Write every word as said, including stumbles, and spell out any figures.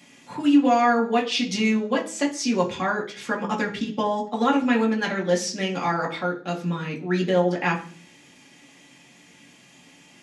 who you are, what you do, what sets you apart from other people. A lot of my women that are listening are a part of my rebuild after